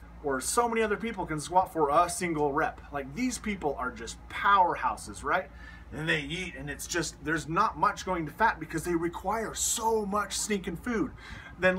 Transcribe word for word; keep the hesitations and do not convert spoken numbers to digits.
or so many other people can squat for a single rep. Like these people are just powerhouses, right? And they eat, and it's just, there's not much going to fat because they require so much stinking food. Then